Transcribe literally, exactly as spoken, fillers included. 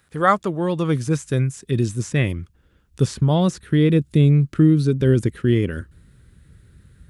Throughout the world of existence, it is the same. The smallest created thing proves that there is a creator.